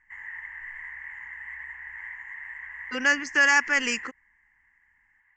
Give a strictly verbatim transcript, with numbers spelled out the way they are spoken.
¿Tú no has visto la película?